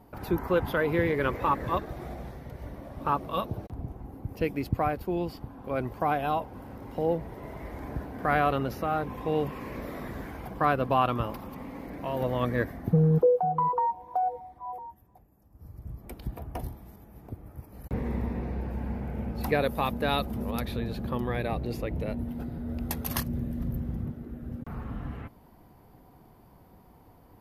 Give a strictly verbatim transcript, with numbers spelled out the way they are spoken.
Two clips right here. You're gonna pop up, pop up. Take these pry tools. Go ahead and pry out, pull, pry out on the side, pull, pry the bottom out, all along here. So you got it popped out. It'll actually just come right out just like that.